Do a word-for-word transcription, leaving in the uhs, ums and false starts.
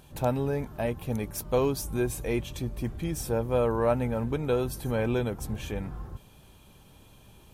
tunneling, I can expose this H T T P server running on Windows to my Linux machine.